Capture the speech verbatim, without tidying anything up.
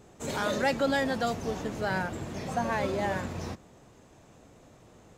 Um, regular na daw po siya sa, sa Haya.